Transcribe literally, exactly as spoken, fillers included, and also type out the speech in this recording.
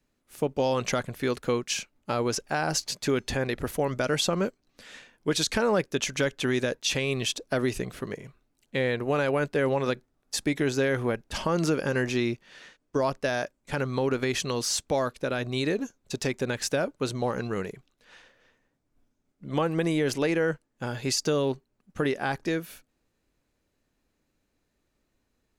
football and track and field coach, I was asked to attend a Perform Better Summit, which is kind of like the trajectory that changed everything for me. And when I went there, one of the speakers there who had tons of energy brought that kind of motivational spark that I needed to take the next step was Martin Rooney. Many years later, uh, he's still pretty active